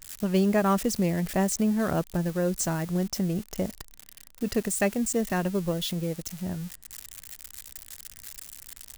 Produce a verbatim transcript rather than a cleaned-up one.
Levine got off his mare and, fastening her up by the roadside, went to meet Tit, who took a second scythe out of a bush and gave it to him.